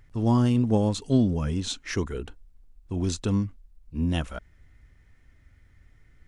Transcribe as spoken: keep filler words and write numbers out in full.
The wine was always sugared, the wisdom never.